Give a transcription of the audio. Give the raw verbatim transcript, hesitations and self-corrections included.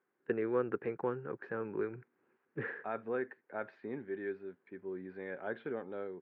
The new one, the pink one, Oak Sound Bloom. I've like I've seen videos of people using it. I actually don't know